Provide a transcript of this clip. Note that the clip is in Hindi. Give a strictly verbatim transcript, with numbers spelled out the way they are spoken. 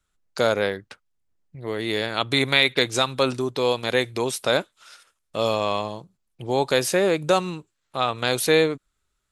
करेक्ट। वही है, अभी मैं एक एग्जांपल दूं तो मेरे एक दोस्त है, आ, वो कैसे एकदम, आ, मैं उसे